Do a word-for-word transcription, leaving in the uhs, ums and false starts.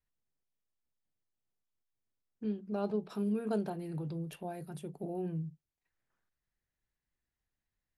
응, 나도 박물관 다니는 걸 너무 좋아해가지고.